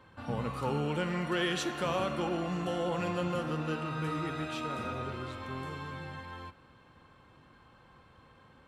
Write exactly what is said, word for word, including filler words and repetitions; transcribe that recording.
On a cold and gray Chicago morning, another little baby child was born.